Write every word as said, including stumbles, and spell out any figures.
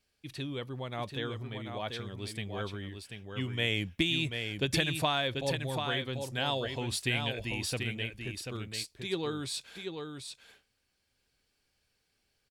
To everyone out to there everyone who may be watching or listening wherever you, listening wherever you may be, you may the ten and five Baltimore Ravens Baltimore now Ravens hosting now the seven and eight Pittsburgh Steelers. Steelers.